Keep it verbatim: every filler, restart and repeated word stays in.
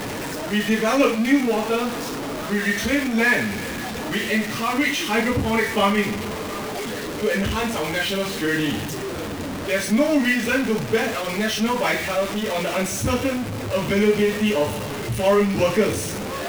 We develop new water, we reclaim land, we encourage hydroponic farming to enhance our national security. There's no reason to bet our national vitality on the uncertain availability of foreign workers.